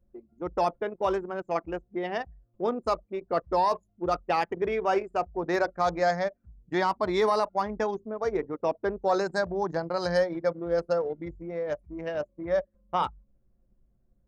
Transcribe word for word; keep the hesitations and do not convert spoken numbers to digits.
जो top ten college मैंने shortlist किए हैं उन सब की कट ऑफ पूरा कैटेगरी वाइज आपको दे रखा गया है। जो यहाँ पर ये वाला पॉइंट है उसमें वही है, जो टॉप टेन कॉलेज है वो जनरल है, ईडब्ल्यूएस है, ओबीसी है, एससी है, एसटी है। हाँ,